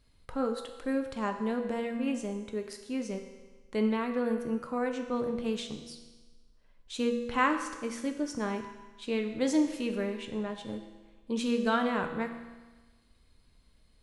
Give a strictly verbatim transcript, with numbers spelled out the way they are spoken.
Post proved to have no better reason to excuse it than Magdalen's incorrigible impatience. She had passed a sleepless night, she had risen feverish and wretched, and she had gone out rec-